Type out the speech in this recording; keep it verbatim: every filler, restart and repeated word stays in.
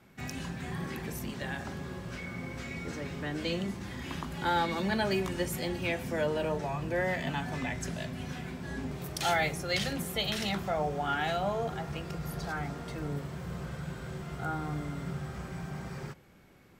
You can see that. It's like bending. Um, I'm gonna leave this in here for a little longer and I'll come back to it. All right, so they've been sitting here for a while. I think it's time to um,